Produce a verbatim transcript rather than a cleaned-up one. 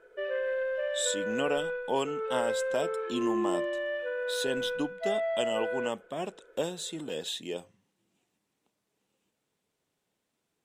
S'ignora on ha estat inhumat, sens dubte en alguna part a Silèsia.